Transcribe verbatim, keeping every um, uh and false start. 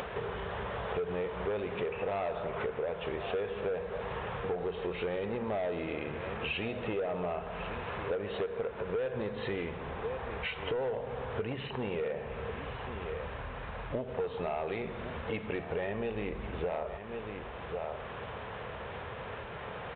jedne velike praznike, braćo i sestre, bogosluženjima i žitijama, da bi se vernici što prisnije upoznali i pripremili za